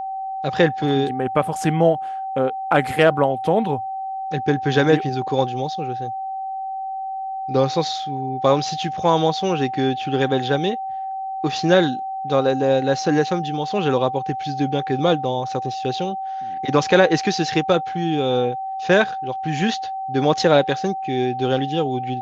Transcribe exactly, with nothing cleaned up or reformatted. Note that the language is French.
Après, elle peut, qui n'est pas forcément euh, agréable à entendre. elle peut, elle peut jamais Mais être mise au courant du mensonge, je sais. Dans le sens où, par exemple, si tu prends un mensonge et que tu le révèles jamais, au final, dans la, la, la seule la somme du mensonge, elle aura apporté plus de bien que de mal dans certaines situations. Et dans ce cas-là, est-ce que ce serait pas plus euh, faire, genre plus juste, de mentir à la personne que de rien lui dire ou de lui